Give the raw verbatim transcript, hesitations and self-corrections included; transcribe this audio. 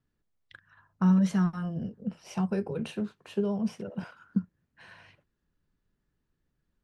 啊，我想想回国吃吃东西了。